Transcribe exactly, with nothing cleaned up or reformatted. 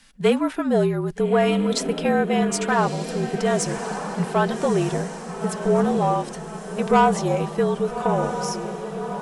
They were familiar with the way in which the caravans traveled through the desert. In front of the leader is borne aloft a brazier filled with coals.